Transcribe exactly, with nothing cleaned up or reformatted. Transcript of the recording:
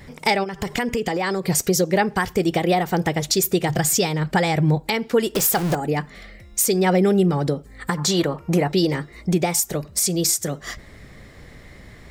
Era un attaccante italiano che ha speso gran parte di carriera fantacalcistica tra Siena, Palermo, Empoli e Sampdoria. Segnava in ogni modo, a giro, di rapina, di destro, sinistro.